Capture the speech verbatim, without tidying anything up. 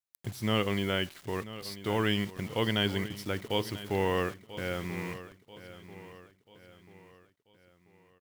it's not only like for storing and organizing, it's like also for um,